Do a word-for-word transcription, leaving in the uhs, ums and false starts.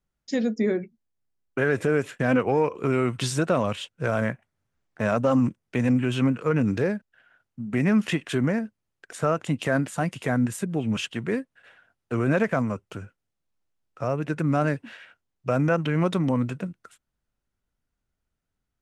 başarı diyorum. Evet, evet, yani o e, bizde de var. Yani e, adam benim gözümün önünde benim fikrimi sanki, kendi, sanki kendisi bulmuş gibi övünerek anlattı. Abi dedim, yani benden duymadım bunu dedim.